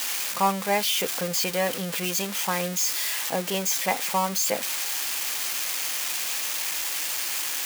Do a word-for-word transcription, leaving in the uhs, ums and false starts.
Congress should consider increasing fines against platforms that